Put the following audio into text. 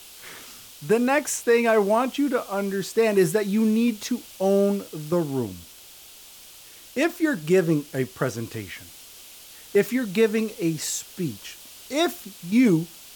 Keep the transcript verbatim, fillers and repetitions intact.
The next thing I want you to understand is that you need to own the room. If you're giving a presentation, if you're giving a speech, if you